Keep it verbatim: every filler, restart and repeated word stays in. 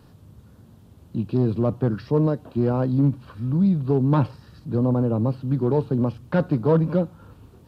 y que es la persona que ha influido más, de una manera más vigorosa y más categórica